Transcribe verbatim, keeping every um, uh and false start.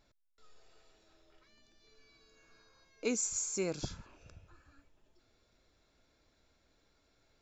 acer